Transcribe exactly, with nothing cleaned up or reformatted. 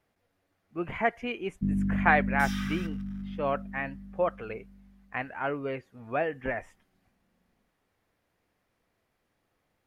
Bugatti is described as being short and portly, and always well dressed.